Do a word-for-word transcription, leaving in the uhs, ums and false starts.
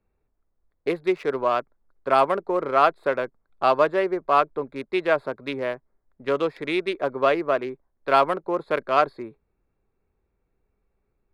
ਇਸ ਦੀ ਸ਼ੁਰੂਆਤ ਤਰਾਵਣਕੋਰ ਰਾਜ ਸੜਕ ਆਵਾਜਾਈ ਵਿਭਾਗ ਤੋਂ ਕੀਤੀ ਜਾ ਸਕਦੀ ਹੈ, ਜਦੋਂ ਸ਼੍ਰੀ ਦੀ ਅਗਵਾਈ ਵਾਲੀ ਤਰਾਵਣਕੋਰ ਸਰਕਾਰ ਸੀ।